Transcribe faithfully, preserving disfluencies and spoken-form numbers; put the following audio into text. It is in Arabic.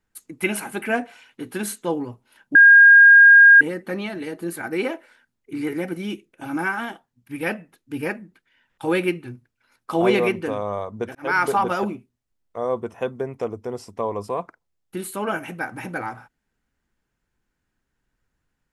التنس على فكره، التنس الطاوله اللي هي التانيه اللي هي التنس العاديه، اللعبه دي يا جماعه بجد بجد قويه جدا، قويه ايوه انت جدا. يا جماعه بتحب صعبه بتحب قوي. اه بتحب انت التنس الطاولة صح؟ تنس الطاوله انا بحب بحب العبها.